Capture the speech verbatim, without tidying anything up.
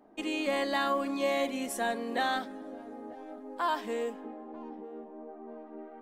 Ela unyeri sana. Ahe.